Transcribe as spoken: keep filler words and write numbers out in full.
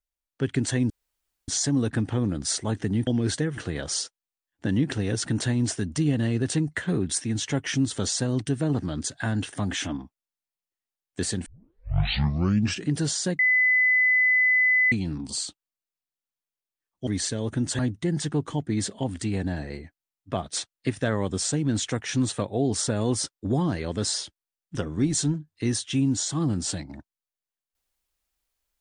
but contains similar components like the nucleus. Almost every nucleus. The nucleus contains the D N A that encodes the instructions for cell development and function. This information is arranged into segments. Every cell contains identical copies of D N A. But if there are the same instructions for all cells, why are this? The reason is gene silencing.